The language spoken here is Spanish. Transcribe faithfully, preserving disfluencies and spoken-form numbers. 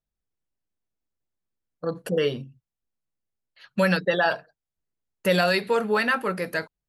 Ok. Bueno, te la, te la doy por buena porque te